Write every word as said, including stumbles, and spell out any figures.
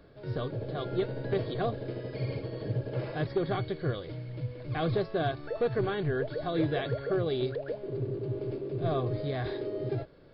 So, tell, yep, fifty. Oh! Let's go talk to Curly. That was just a quick reminder to tell you that Curly... Oh, yeah.